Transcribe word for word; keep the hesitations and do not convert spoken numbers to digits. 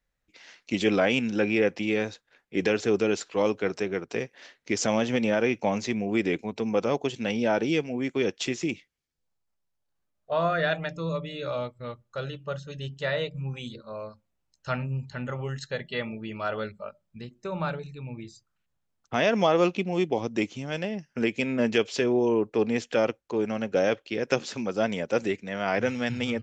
कि जो लाइन लगी रहती है इधर से उधर स्क्रॉल करते करते, कि समझ में नहीं आ रहा कि कौन सी मूवी देखूं। तुम बताओ, कुछ नई आ रही है मूवी कोई अच्छी सी? और यार मैं तो अभी अ, क- कल ही परसों ही देख के आया एक मूवी। थं, थंडरबोल्ट्स करके है मूवी मार्वल का। देखते हो मार्वल की मूवीज? हाँ यार, मार्वल की मूवी बहुत देखी है मैंने। लेकिन जब से वो टोनी स्टार्क को इन्होंने गायब किया है, तब से मजा नहीं आता देखने में। आयरन मैन नहीं है